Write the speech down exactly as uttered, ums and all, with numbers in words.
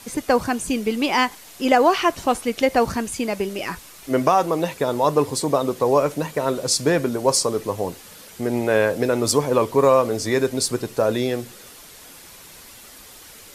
ستة وخمسين بالمئة إلى واحد فاصلة ثلاثة وخمسين بالمئة. من بعد ما بنحكي عن معدل الخصوبة عند الطوائف نحكي عن الأسباب اللي وصلت لهون، من من النزوح إلى القرى، من زيادة نسبة التعليم،